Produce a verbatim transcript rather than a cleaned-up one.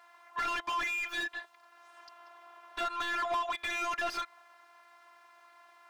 really believe it. Doesn't matter what we do, doesn't